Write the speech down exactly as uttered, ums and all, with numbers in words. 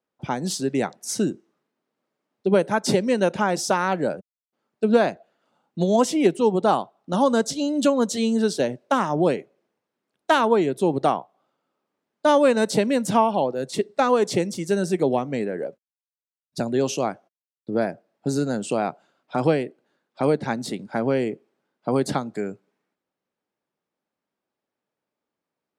磐石两次，对不对？他前面的他还杀人，对不对？摩西也做不到。然后呢，精英中的精英是谁？大卫，大卫也做不到。大卫呢，前面超好的，前大卫前期真的是一个完美的人，长得又帅，对不对？他真的很帅啊，还会还会弹琴，还会还会唱歌。